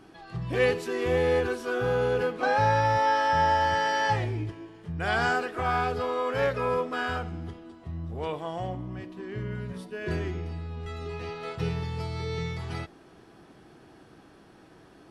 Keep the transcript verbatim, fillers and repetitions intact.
It's the innocent of play. Now the cries on Echo Mountain will haunt me to this day.